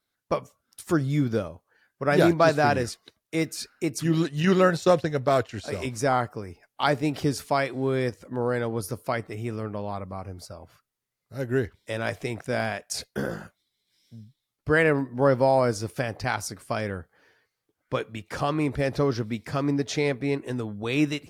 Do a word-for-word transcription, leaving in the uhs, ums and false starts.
But for you, though, what I yeah, mean by that is it's it's you you learn something about yourself. Exactly. I think his fight with Moreno was the fight that he learned a lot about himself. I agree. And I think that Brandon Royval is a fantastic fighter, but becoming Pantoja, becoming the champion, and the way that